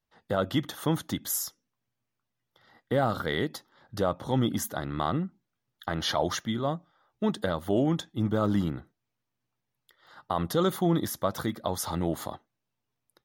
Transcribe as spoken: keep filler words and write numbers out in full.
Er gibt fünf Tipps. Er rät, der Promi ist ein Mann, ein Schauspieler und er wohnt in Berlin. Am Telefon ist Patrick aus Hannover.